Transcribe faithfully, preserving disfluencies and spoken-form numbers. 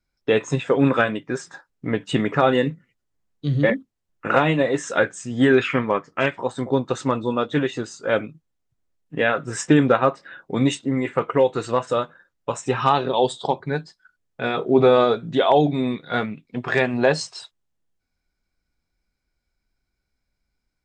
der jetzt nicht verunreinigt ist mit Chemikalien, äh, Mhm. reiner ist als jedes Schwimmbad. Einfach aus dem Grund, dass man so ein natürliches ähm, ja, System da hat und nicht irgendwie verklortes Wasser, was die Haare austrocknet äh, oder die Augen ähm, brennen lässt.